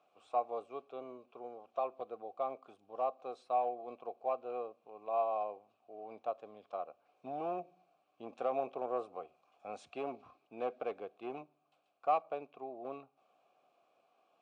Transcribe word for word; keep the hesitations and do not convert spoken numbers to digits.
S-a văzut într-o talpă de bocanc zburată sau într-o coadă la o unitate militară. Nu intrăm într-un război. În schimb, ne pregătim ca pentru un